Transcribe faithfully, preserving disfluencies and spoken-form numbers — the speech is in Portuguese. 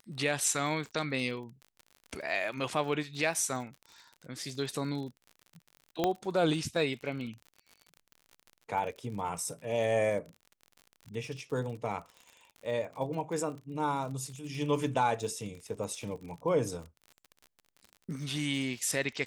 De ação também, eu, é o meu favorito de ação. Então esses dois estão no topo da lista aí pra mim. Cara, que massa. É, deixa eu te perguntar, é, alguma coisa na, no sentido de novidade, assim, você tá assistindo alguma coisa? De série que